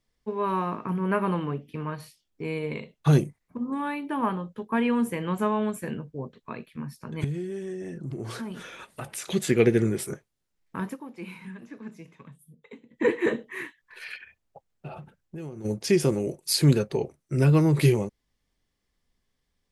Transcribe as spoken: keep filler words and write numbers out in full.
は、あの、長野も行きまして、はい。この間は、あの、十刈温泉、野沢温泉の方とか行きましたね。ええ、もう、はい。あちこち行かれてるんですね。あちこち、あちこち行ってますね。あ、でもあの、小さな趣味だと、長野県は